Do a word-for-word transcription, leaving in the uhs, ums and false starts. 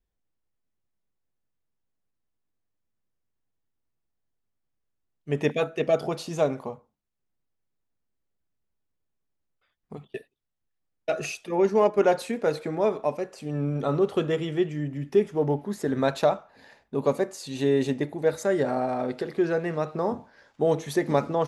Mais t'es pas t'es pas trop tisane, quoi? OK. Bah, je te rejoins un peu là-dessus parce que moi, en fait, une- un autre dérivé du, du thé que je bois beaucoup, c'est le matcha. Donc, en fait, j'ai j'ai découvert ça il y a quelques années maintenant. Bon, tu sais que maintenant,